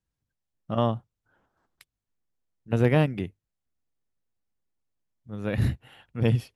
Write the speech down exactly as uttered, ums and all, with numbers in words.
اه. مزاجنجي. مزاج... ماشي.